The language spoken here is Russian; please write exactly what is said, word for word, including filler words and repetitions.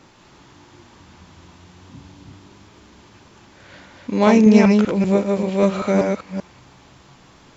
майнинг в вх